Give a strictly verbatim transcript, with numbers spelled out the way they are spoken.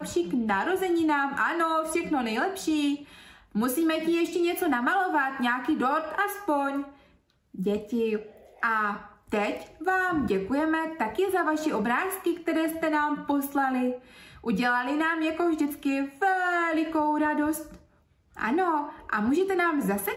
K narozeninám, ano, všechno nejlepší. Musíme ti ještě něco namalovat, nějaký dort aspoň. Děti, a teď vám děkujeme taky za vaše obrázky, které jste nám poslali. Udělali nám jako vždycky velikou radost. Ano, a můžete nám zase